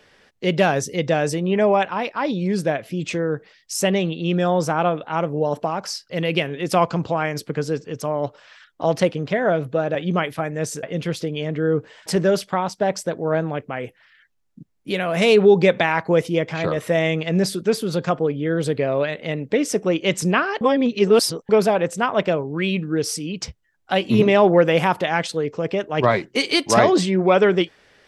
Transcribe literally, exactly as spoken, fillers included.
It does. It does. And you know what? I, I use that feature sending emails out of, out of Wealthbox. And again, it's all compliance because it's, it's all, all taken care of, but uh, you might find this interesting, Andrew, to those prospects that were in like my, you know, hey, we'll get back with you kind sure. of thing. And this, this was a couple of years ago. And, and basically it's not, well, I mean, it goes out. It's not like a read receipt uh, email mm-hmm. where they have to actually click it. Like right. it, it tells right. you whether the